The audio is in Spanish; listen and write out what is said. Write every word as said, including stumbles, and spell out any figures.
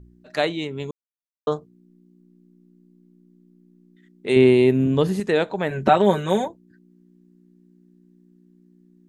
la calle, vengo. Eh, no sé si te había comentado o no.